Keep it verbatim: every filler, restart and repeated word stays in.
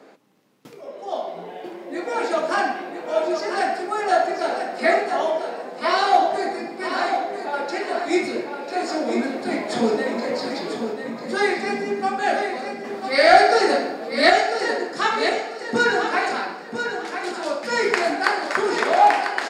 你不要小看，你现在只为了这个甜头，好对对对他牵着鼻子，这是我们最蠢的一件事情。所以在这方面，绝对的、绝对的抗辩，不能开采，不能开采我最简单的诉求。